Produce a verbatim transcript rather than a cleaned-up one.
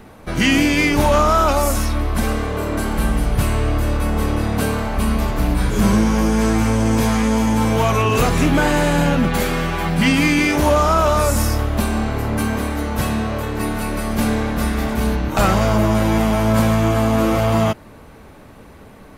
He was ooh, what a lucky man he was. Ah.